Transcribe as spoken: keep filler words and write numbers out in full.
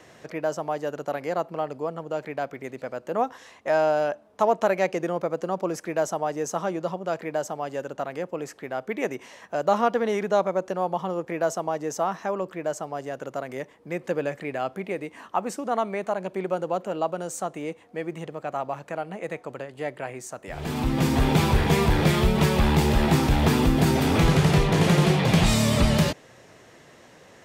ක්‍රීඩා සමාජය අතර තරගයේ රත්මලාන ගුවන් හමුදා ක්‍රීඩා පිටියේදී පැවැත්වෙනවා. තවත් තරගයක් එදිනව පැවැත්වෙනවා පොලිස් ක්‍රීඩා සමාජය සහ යුද හමුදා ක්‍රීඩා සමාජය අතර තරගය පොලිස් ක්‍රීඩා පිටියේදී. දහඅට වෙනි ඉරිදා පැවැත්වෙනවා මහනුවර ක්‍රීඩා සමාජය සහ හැවලෝ ක්‍රීඩා සමාජය අතර තරගය නිත්තබෙල ක්‍රීඩා පිටියේදී. අපි සූදානම් මේ තරග පිළිබඳවත් ලබන සතියේ මේ විදිහටම කතා බහ කරන්න. එතෙක් ඔබට ජයග්‍රාහී සතියක්.